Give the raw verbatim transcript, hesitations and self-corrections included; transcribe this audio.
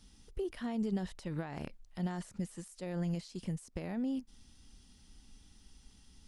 Be kind enough to write and ask Missus Sterling if she can spare me.